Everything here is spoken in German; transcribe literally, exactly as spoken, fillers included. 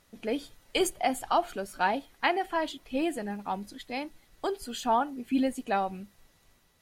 Eigentlich ist es aufschlussreich, eine falsche These in den Raum zu stellen und zu schauen, wie viele sie glauben.